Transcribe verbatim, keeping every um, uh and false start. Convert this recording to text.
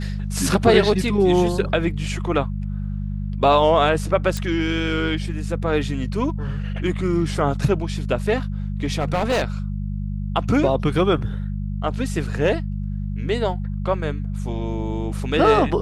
Ce sera pas érotique, mais juste avec du chocolat. Bah, en- c'est pas parce que je fais des appareils génitaux et que je fais un très bon chiffre d'affaires que je suis un pervers. Un peu, Bah, un peu quand même. un peu, c'est vrai, mais non, quand même. Faut, faut mettre. Non,